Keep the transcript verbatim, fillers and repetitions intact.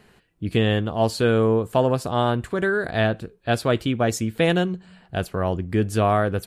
You can also follow us on Twitter at S Y T Y C Fanon. That's where all the goods are. That's